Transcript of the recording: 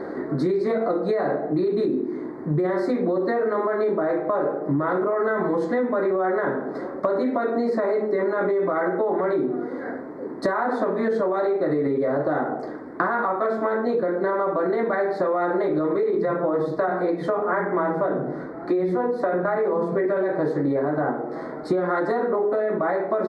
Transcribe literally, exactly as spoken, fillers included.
જે જે અગિયાર ડીડી બ્યાસી બોતેર નંબરની બાઇક પર માંગરોળના મુસ્લિમ પરિવારના પતિ પત્ની સહિત તેમના બે બાળકો મળી ચાર સભ્યો સવારી કરી રહ્યા હતા। આ અકસ્માતની ઘટનામાં બંને બાઇક સવારને ગંભીર ઈજા પહોંચતા એકસો આઠ મારફત કેશોદ સરકારી હોસ્પિટલે ખસેડ્યા હતા, જ્યાં હાજર ડોક્ટરે બાઇક પર